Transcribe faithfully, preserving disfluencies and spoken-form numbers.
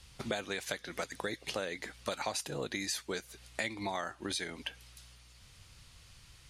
badly affected by the Great Plague, but hostilities with Angmar resumed.